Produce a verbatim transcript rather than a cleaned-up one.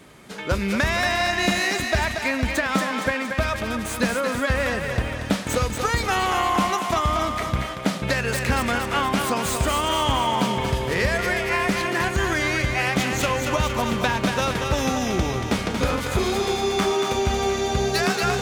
The man is back in town, painting purple instead of red. So bring on the funk that is coming on so strong. Every action has a reaction, so welcome back the fool. The fool.